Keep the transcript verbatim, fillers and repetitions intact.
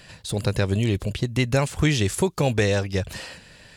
sont intervenus les pompiers d'Edin, Fruges et Fauquembergues.